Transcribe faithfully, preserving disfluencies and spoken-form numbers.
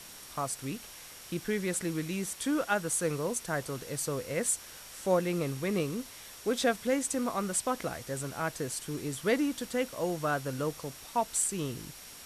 past week. He previously released two other singles titled S O S, Falling and Winning, which have placed him on the spotlight as an artist who is ready to take over the local pop scene.